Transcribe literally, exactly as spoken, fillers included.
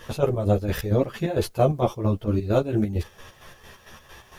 Las Armadas de Georgia están bajo la autoridad del Ministerio.